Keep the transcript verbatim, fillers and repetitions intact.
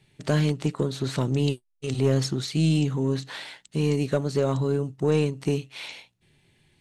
tanta gente con sus familias, sus hijos, eh, digamos, debajo de un puente.